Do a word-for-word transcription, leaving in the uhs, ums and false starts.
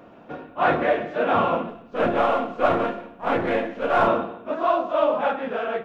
I can't sit down, sit down, servant. I can't sit down.